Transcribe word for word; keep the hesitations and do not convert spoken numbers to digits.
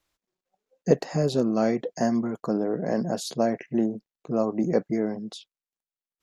It has a light amber color and a slightly cloudy appearance.